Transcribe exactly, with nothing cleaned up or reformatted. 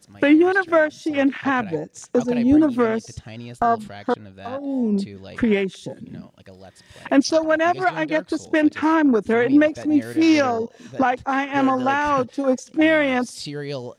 The universe she inhabits is a universe the tiniest of fraction her of that own to like, creation. You know, like a let's play. And so whenever I get to spend time with her, it makes me feel like I am allowed to experience serial